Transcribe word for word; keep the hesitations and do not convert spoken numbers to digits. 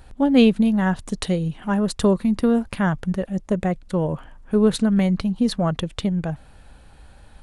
One evening after tea I was talking to a carpenter at the back door, who was lamenting his want of timber.